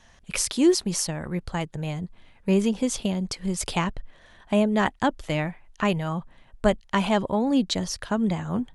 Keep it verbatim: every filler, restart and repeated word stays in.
"Excuse me, sir," replied the man, raising his hand to his cap. "I am not up there, I know, but I have only just come down."